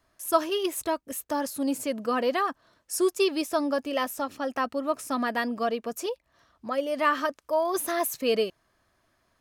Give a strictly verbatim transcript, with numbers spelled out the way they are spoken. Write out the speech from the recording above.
सही स्टक स्तर सुनिश्चित गरेर सूची विसङ्गतिलाई सफलतापूर्वक समाधान गरेपछि मैले राहतको सास फेरेँ।